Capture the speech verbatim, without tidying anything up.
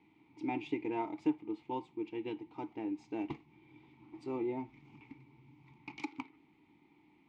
to manage to take it out, except for those floats, which I did to cut that instead. So yeah.